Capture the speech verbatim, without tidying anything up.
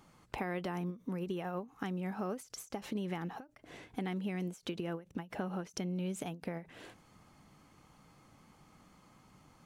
Paradigm Radio. I'm your host, Stephanie Van Hook, and I'm here in the studio with my co-host and news anchor,